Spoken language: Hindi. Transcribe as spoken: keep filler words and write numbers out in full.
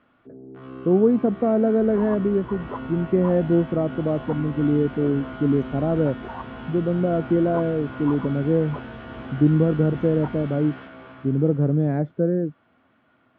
तो वही सबका अलग अलग है। अभी जैसे जिनके है दोस्त रात को बात करने के लिए तो उसके लिए ख़राब है, जो बंदा अकेला है उसके लिए तो मज़े। दिन भर घर पे रहता है भाई, दिन भर घर में ऐश करे,